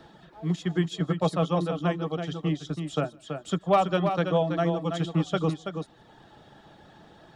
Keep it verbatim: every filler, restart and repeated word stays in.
musi być wyposażone w najnowocześniejszy sprzęt. Przykładem tego najnowocześniejszego